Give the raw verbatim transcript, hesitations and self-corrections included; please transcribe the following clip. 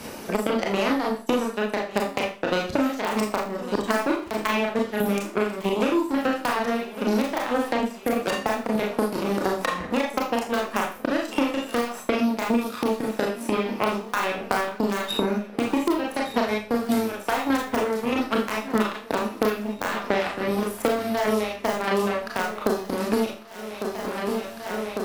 Wir sind ernähren, dass dieses unser Perfekt berichtet, einfach nur Zutaten. In eine Richtung sind irgendwie Lebensmittelfarbe, für die Mitte alles ganz gut und dann kommt der Kuchen in den Ofen. Jetzt noch das noch Pass. Frischkäse vierzehn, dann den Kuchen vierzehn und einbacken lassen. Mit diesem Rezept hat der Kuchen nur zweihundert Kalorien und eins Komma acht Kohlenhydrate. Ein gesunder, leckerer, locker Kuchen.